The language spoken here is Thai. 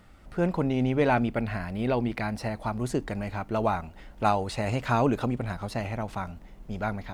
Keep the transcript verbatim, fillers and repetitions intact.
เพื่อนคนนี้นี้เวลามีปัญหานี้เรามีการแชร์ความรู้สึกกันไหมครับระหว่างเราแชร์ให้เขาหรือเขามีปัญหาเขาแชร์ให้เราฟังมีบ้างไหมครับ